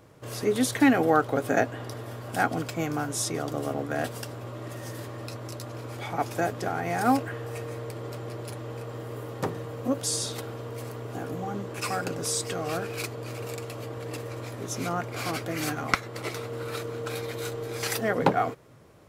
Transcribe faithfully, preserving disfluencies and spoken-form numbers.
So you just kind of work with it. That one came unsealed a little bit. Pop that die out. Whoops. That one part of the star is not popping out. There we go.